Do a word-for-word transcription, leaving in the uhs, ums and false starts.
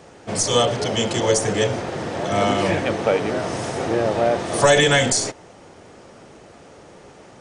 I'm so happy to be in Key West again. Um, Friday night.